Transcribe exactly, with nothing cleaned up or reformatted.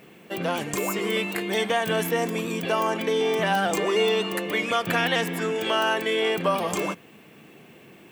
Done sick, make I know say me done day awake. Bring my kindness to my neighbor.